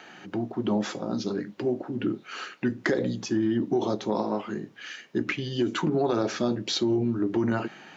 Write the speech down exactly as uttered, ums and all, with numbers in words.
beaucoup d'emphase, avec beaucoup de, de qualité oratoire. Et, et puis tout le monde à la fin du psaume, le bonheur